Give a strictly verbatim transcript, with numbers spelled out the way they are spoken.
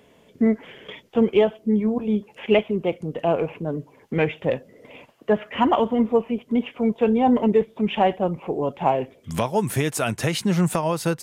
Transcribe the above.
zum ersten Juli flächendeckend eröffnen möchte. Das kann aus unserer Sicht nicht funktionieren und ist zum Scheitern verurteilt. Warum? Fehlt es an technischen Voraussetzungen?